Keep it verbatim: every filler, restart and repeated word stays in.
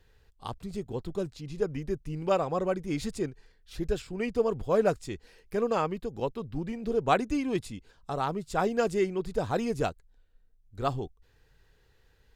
আপনি যে গতকাল চিঠিটা দিতে তিনবার আমার বাড়িতে এসেছেন সেটা শুনেই তো আমার ভয় লাগছে, কেননা আমি তো গত দু'দিন ধরে বাড়িতেই রয়েছি আর আমি চাই না যে এই নথিটা হারিয়ে যাক। গ্রাহক